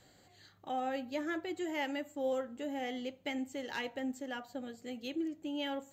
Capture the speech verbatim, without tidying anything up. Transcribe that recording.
और यहाँ पे जो है हमें फोर जो है लिप पेंसिल, आई पेंसिल आप समझ लें, ये मिलती हैं। और